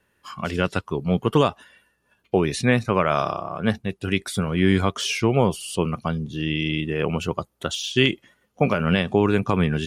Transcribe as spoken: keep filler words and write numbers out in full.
ありがたく思うことが多いですね。だからね、ネットフリックスの悠々白書もそんな感じで面白かったし、今回のね、ゴールデンカムイの実